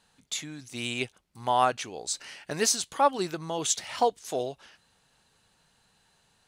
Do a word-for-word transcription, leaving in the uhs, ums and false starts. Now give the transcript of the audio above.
to the modules. And this is probably the most helpful